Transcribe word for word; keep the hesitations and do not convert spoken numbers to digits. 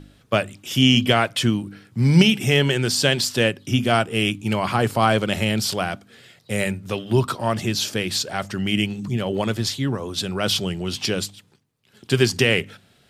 but he got to meet him in the sense that he got a you know a high five and a hand slap, and the look on his face after meeting you know one of his heroes in wrestling was just, to this day,